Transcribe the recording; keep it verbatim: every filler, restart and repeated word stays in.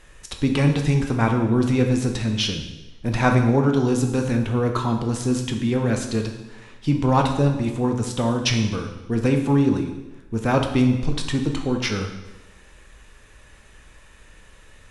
began to think the matter worthy of his attention, and having ordered Elizabeth and her accomplices to be arrested, he brought them before the Star Chamber, where they freely, without being put to the torture,